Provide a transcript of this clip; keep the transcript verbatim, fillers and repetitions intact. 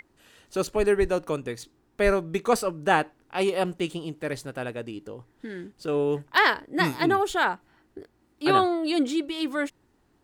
So, spoiler without context. Pero because of that, I am taking interest na talaga dito. Hmm. So, ah, na, mm-mm. ano ko siya? Yung, ano? Yung G B A version,